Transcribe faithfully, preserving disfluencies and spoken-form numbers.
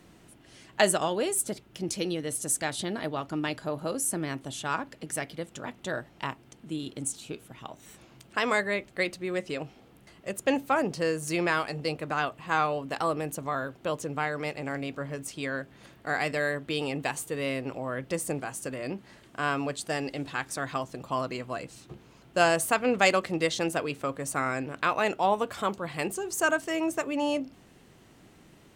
As always, to continue this discussion, I welcome my co-host, Samantha Schock, Executive Director at the Institute for Health. Hi, Margaret. Great to be with you. It's been fun to zoom out and think about how the elements of our built environment in our neighborhoods here are either being invested in or disinvested in, um, which then impacts our health and quality of life. The seven vital conditions that we focus on outline all the comprehensive set of things that we need